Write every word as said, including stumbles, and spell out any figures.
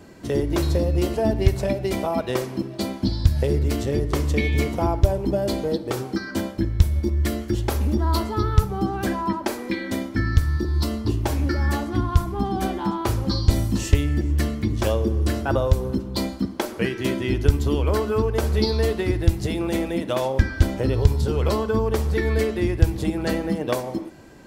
Teddy, Teddy, Teddy, Teddy, pardon. Teddy, Teddy, Teddy, pardon, ben, baby. To lodo ding ding ding ding ding ding dong. Hey, home to lodo ding ding ding ding ding ding dong.